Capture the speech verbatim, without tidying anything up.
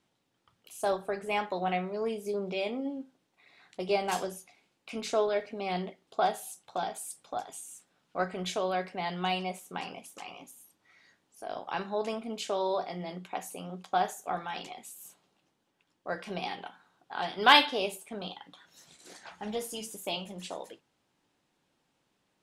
So for example, when I'm really zoomed in, again, that was controller command plus, plus, plus, or controller command minus, minus, minus. So I'm holding control and then pressing plus or minus, or command. Uh, in my case, command. I'm just used to saying control.